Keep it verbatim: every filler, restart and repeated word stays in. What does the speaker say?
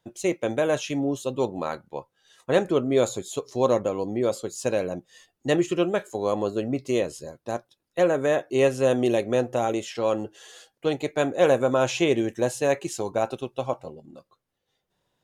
szépen belesimulsz a dogmákba. Ha nem tudod, mi az, hogy forradalom, mi az, hogy szerelem, nem is tudod megfogalmazni, hogy mit érzel. Tehát eleve érzelmileg, mentálisan, tulajdonképpen eleve már sérült leszel, kiszolgáltatott a hatalomnak.